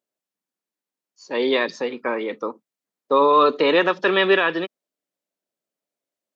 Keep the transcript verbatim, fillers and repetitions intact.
सही यार, सही कहा ये तो। तो तेरे दफ्तर में भी राजनीति।